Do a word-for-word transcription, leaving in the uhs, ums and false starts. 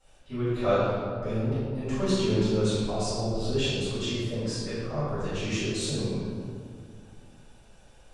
He would cut, bend, and twist you into those possible positions which he thinks it proper that you should assume.